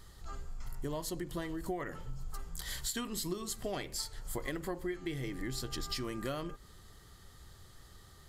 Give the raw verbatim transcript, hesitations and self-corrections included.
You'll also be playing recorder. Students lose points for inappropriate behaviors such as chewing gum,